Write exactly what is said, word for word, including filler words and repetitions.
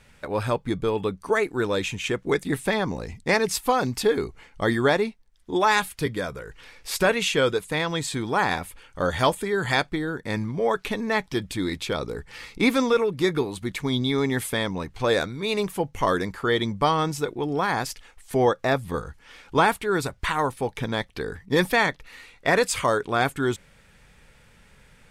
that will help you build a great relationship with your family. And it's fun, too. Are you ready? Laugh together. Studies show that families who laugh are healthier, happier, and more connected to each other. Even little giggles between you and your family play a meaningful part in creating bonds that will last forever. Laughter is a powerful connector. In fact, at its heart, laughter is